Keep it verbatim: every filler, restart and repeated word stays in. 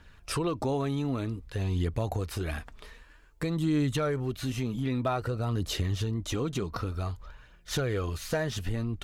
除了国文、英文等，也包括自然。根据教育部资讯一零八课纲的前身九九课纲，设有三十篇